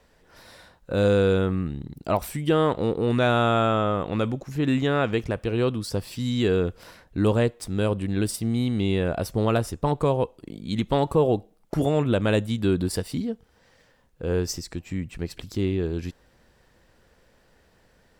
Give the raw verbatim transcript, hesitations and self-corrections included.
Euh, alors Fugain, on, on, a, on a beaucoup fait le lien avec la période où sa fille euh, Laurette meurt d'une leucémie, mais euh, à ce moment-là, c'est pas encore, il n'est pas encore au courant de la maladie de, de sa fille. Euh, c'est ce que tu, tu m'expliquais. Euh, juste...